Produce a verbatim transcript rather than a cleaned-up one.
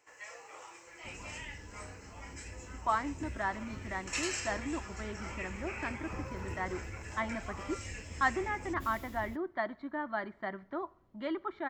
పాయింట్ను ప్రారంభించడానికి సర్వ్ను ఉపయోగించడంలో సంతృప్తి చెందుతారు. అయినప్పటికీ అధునాతన ఆటగాళ్లు తరచుగా వారి సర్వ్తో గెలుపు షాట్